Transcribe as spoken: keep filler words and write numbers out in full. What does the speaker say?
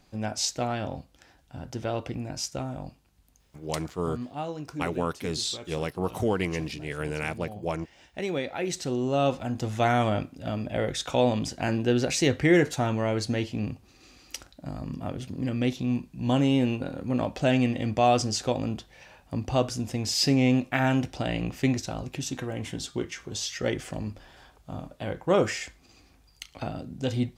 in that style, uh, developing that style. One for um, I'll include my work as you know, like a recording engineer, and then I have like one. Anyway, I used to love and devour um, Eric's columns, and there was actually a period of time where I was making, um, I was you know making money and uh, we're not playing in, in bars in Scotland, and pubs and things, singing and playing fingerstyle acoustic arrangements, which was straight from uh, Eric Roche, uh, that he